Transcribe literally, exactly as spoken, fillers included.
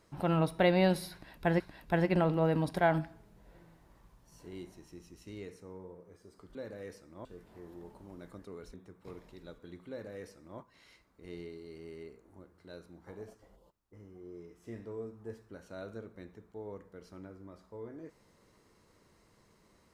Con los premios parece, parece que nos lo demostraron. Sí, sí, sí, sí, sí, eso, eso es, era eso, ¿no? Que hubo como una controversia porque la película era eso, ¿no? Eh, las mujeres eh, siendo desplazadas de repente por personas más jóvenes.